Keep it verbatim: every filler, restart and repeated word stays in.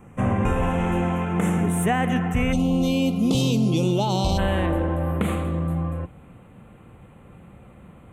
You said you didn't need me in your life.